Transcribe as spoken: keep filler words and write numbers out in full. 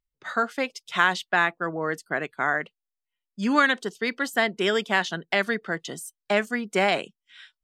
perfect cashback rewards credit card. You earn up to three percent daily cash on every purchase, every day.